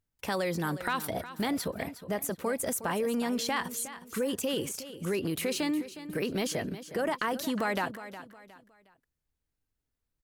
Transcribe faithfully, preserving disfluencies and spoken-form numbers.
Keller's nonprofit, Mentor, that supports aspiring young chefs. Great taste, great nutrition, great mission. Go to I Q bar dot com.